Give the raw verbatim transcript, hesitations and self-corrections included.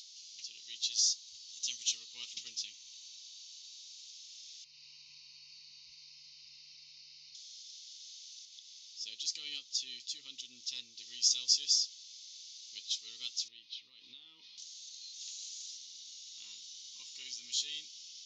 until it reaches the temperature required for printing. So just going up to two hundred ten degrees Celsius, which we're about to reach right now, and off goes the machine.